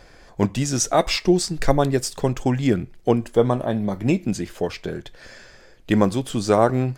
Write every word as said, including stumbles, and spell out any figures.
Und dieses Abstoßen kann man jetzt kontrollieren. Und wenn man einen Magneten sich vorstellt, den man sozusagen